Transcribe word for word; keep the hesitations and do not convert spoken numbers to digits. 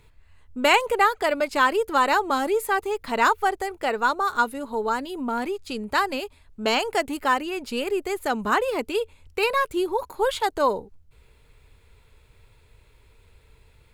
બેંકના કર્મચારી દ્વારા મારી સાથે ખરાબ વર્તન કરવામાં આવ્યું હોવાની મારી ચિંતાને બેંક અધિકારીએ જે રીતે સંભાળી હતી તેનાથી હું ખુશ હતો.